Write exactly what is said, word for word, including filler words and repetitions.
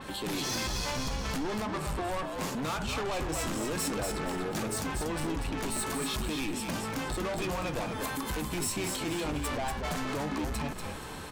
Rule number four, not sure why this is listed as a rule, but supposedly people squish kitties. So don't be one of them. If you see a kitty on its back, don't be tempted.